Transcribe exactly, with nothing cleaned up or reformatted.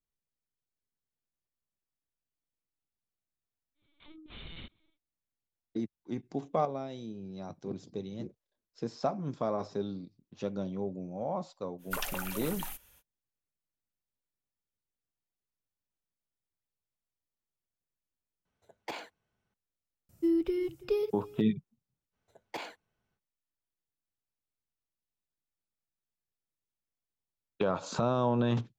E, e por falar em ator experiente, você sabe me falar se ele já ganhou algum Oscar, algum filme dele? Porque, de ação, né?